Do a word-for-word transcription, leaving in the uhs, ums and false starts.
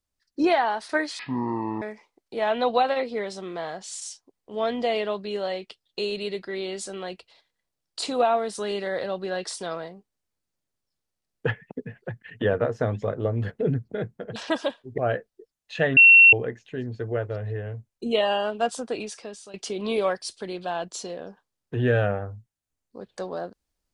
Yeah, for sure. Yeah, and the weather here is a mess. One day it'll be like eighty degrees, and like two hours later it'll be like snowing. Yeah, that sounds like London. Like change extremes of weather here. Yeah, that's what the East Coast like too. New York's pretty bad too Yeah. with the weather.